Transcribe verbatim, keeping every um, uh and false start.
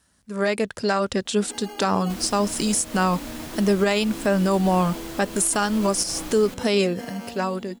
The ragged cloud had drifted down southeast now, and the rain fell no more, but the sun was still pale and clouded.